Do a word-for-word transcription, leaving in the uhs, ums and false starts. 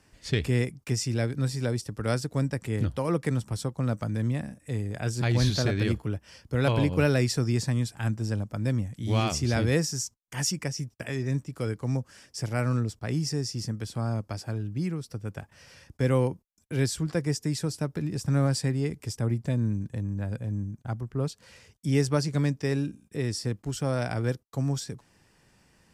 Sí. Que, que si la, no sé si la viste, pero haz de cuenta que no. todo lo que nos pasó con la pandemia, eh, haz de Ahí cuenta sucedió. la película. Pero la oh. película la hizo diez años antes de la pandemia. Y wow, si la sí. ves, es casi, casi idéntico de cómo cerraron los países y se empezó a pasar el virus, ta, ta, ta. Pero resulta que este hizo esta, esta nueva serie que está ahorita en, en, en Apple Plus. Y es básicamente él eh, se puso a, a ver cómo se...